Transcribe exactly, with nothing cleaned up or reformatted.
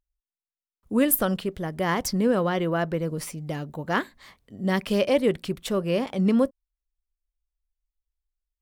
Wilson Kiplagat niwe wari wa mbere gũcinda ngoga, nake Eliud Kipchoge nĩ